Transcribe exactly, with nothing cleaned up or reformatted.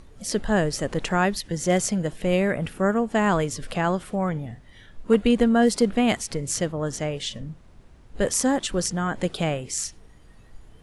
Suppose that the tribes possessing the fair and fertile valleys of California would be the most advanced in civilization. But such was not the case.